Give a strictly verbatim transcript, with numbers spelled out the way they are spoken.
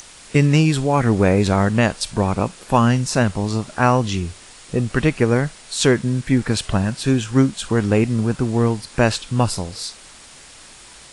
In these waterways our nets brought up fine samples of algae, in particular certain fucus plants whose roots were laden with the world's best mussels.